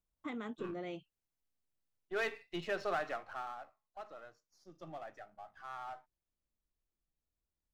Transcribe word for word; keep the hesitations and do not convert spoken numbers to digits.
还蛮准的嘞。嗯、因为的确是来讲，他或者是这么来讲吧，他